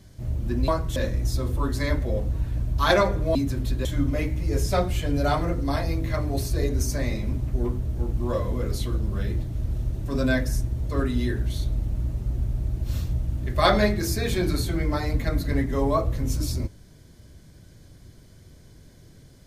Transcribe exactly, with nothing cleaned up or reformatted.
The need of today. So, for example, I don't want needs of today to make the assumption that I'm gonna, my income will stay the same or, or grow at a certain rate for the next thirty years. If I make decisions assuming my income is going to go up consistently,